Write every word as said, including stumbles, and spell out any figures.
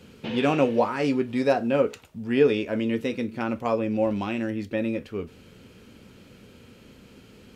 You don't know why he would do that note, really. I mean, you're thinking kind of probably more minor. He's bending it to a